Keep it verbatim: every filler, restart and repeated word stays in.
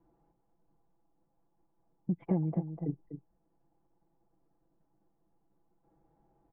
確かに、確かに。